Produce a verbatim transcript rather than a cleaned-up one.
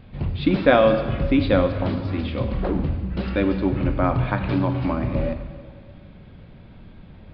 She sells seashells on the seashore. They were talking about hacking off my hair.